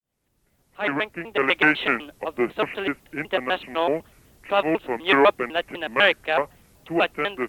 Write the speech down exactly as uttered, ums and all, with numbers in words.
high-ranking delegation of the Socialist International traveled from Europe and Latin America to attend the